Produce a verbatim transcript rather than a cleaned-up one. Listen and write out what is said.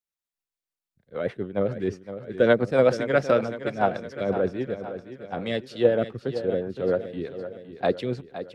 Eu acho que eu vi um negócio desse. E também aconteceu um negócio engraçado, né? Porque na escola em Brasília, a minha tia era professora de geografia. Aí tinha uns